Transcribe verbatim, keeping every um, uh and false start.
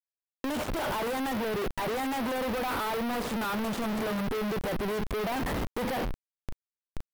Next Haryana glory, Haryana glory కూడా almost nominations లో ఉంటుంది ప్రతి వీక్ కూడా. ఇక